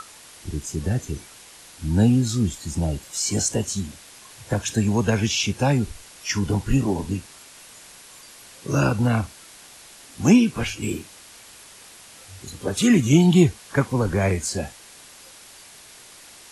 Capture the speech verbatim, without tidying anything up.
Председатель наизусть знает все статьи, так что его даже считают чудом природы. Ладно, мы пошли. Заплатили деньги, как полагается.